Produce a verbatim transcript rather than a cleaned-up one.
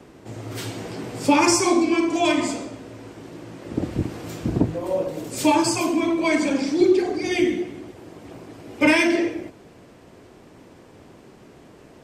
Faça alguma coisa. Faça alguma coisa. Ajude alguém. Pregue.